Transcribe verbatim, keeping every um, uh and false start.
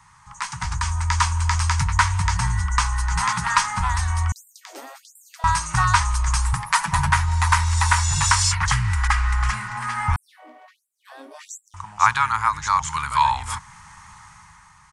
I don't know how the gods will evolve.